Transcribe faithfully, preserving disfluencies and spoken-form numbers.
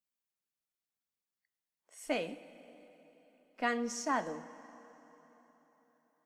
C. Cansado.